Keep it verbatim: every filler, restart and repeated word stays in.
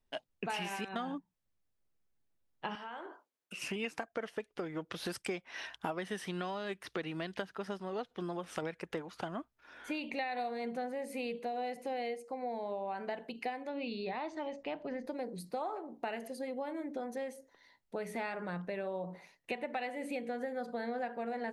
Sí, sí, no. para... Ajá. Sí, está perfecto. Yo, pues es que a veces si no experimentas cosas nuevas, pues no vas a saber qué te gusta, ¿no? Sí, claro. Entonces, sí, todo esto es como andar picando y, ah, ¿sabes qué? Pues esto me gustó, para esto soy bueno, entonces, pues se arma. Pero, ¿qué te parece si entonces nos ponemos de acuerdo en las